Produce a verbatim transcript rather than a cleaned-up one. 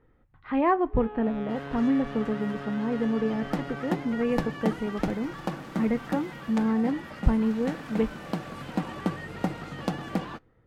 ஹயாவை பொறுத்தளவில் தமிழில் சொல்கிறதுன்னு சொன்னால் இதனுடைய அர்த்தத்துக்கு நிறைய சொற்கள் தேவைப்படும். அடக்கம், நாணம், பணிவு, வெற்றி